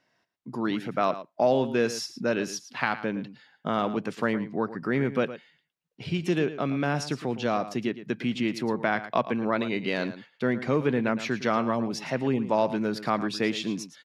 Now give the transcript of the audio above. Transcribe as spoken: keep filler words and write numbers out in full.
grief about all of this that has happened uh, with the framework agreement, but he did a, a masterful job to get the P G A Tour back up and running again during COVID. And I'm sure Jon Rahm was heavily involved in those conversations